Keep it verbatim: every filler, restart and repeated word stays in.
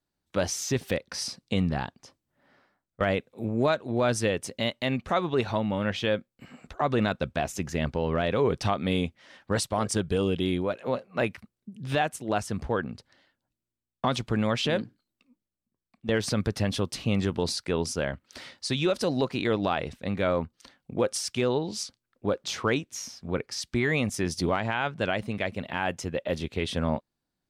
specifics in that, right? What was it? And, and probably home ownership, probably not the best example, right? Oh, it taught me responsibility. What, what like, that's less important. Entrepreneurship, mm. there's some potential tangible skills there. So you have to look at your life and go, what skills, what traits, what experiences do I have that I think I can add to the educational